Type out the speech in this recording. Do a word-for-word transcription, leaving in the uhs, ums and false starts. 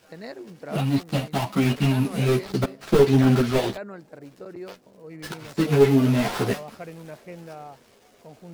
tener un trabajo cercano al territorio. Hoy vinimos a trabajar en una agenda conjunta.